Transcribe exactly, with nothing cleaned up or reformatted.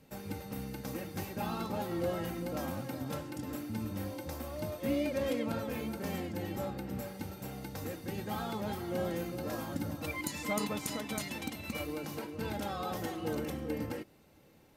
സർവശക്തൻ സർവശക്തനാമല്ലോ